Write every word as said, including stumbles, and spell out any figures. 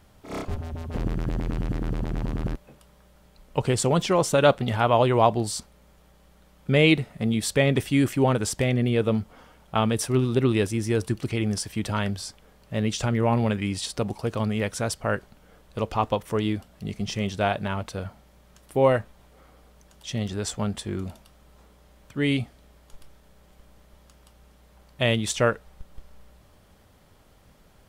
Okay, so once you're all set up and you have all your wobbles made and you've spanned a few if you wanted to span any of them, um, it's really literally as easy as duplicating this a few times. And each time you're on one of these, just double click on the E X S part. It'll pop up for you and you can change that now to four. Change this one to three. And you start